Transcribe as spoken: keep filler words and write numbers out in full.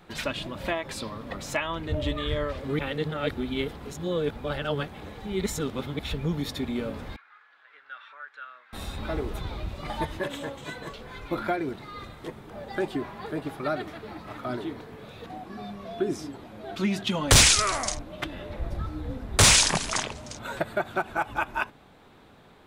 special effects or, or sound engineer. I didn't argue yet. It's little behind all my. This is a fiction movie studio. In the heart of Hollywood. Hollywood. Thank you. Thank you for loving Hollywood. Please. Please join.